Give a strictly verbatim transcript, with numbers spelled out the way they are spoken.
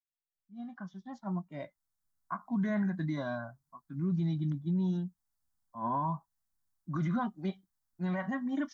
Iya, ini kasusnya sama kayak aku Dan, kata dia. Waktu dulu gini gini gini. Oh, gue juga mi- ngelihatnya mirip